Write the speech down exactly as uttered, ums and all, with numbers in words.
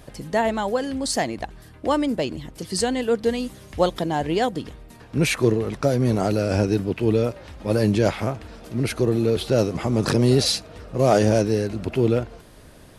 الداعمة والمساندة، ومن بينها التلفزيون الأردني والقناة الرياضية. نشكر القائمين على هذه البطولة وعلى إنجاحها، ونشكر الأستاذ محمد خميس راعي هذه البطولة.